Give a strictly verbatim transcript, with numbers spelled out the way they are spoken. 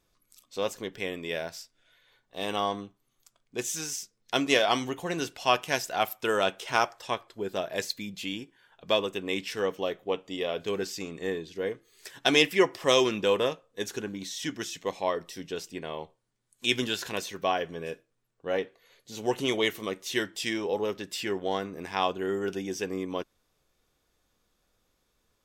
So that's going to be a pain in the ass. And um, this is... I'm yeah, I'm recording this podcast after uh, Cap talked with uh, S V G about like the nature of like what the uh, Dota scene is, right? I mean, if you're a pro in Dota, it's going to be super, super hard to just, you know, even just kind of survive in it, right? Just working your way from like tier two all the way up to tier one and how there really isn't any much